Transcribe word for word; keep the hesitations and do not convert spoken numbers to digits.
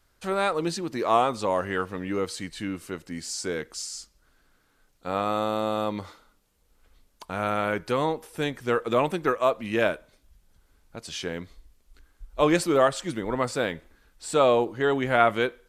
For that, let me see what the odds are here from U F C two fifty-six. Um, I don't think they're. I don't think they're up yet. That's a shame. Oh, yes, they are. Excuse me. What am I saying? So here we have it.